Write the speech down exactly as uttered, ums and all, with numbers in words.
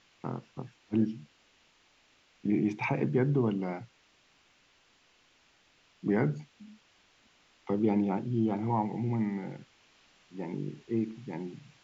ف ف هل ي يستحق بجد والّا بجد؟ طب يعني يعني يعني هو عمومًا يعني إيه يعني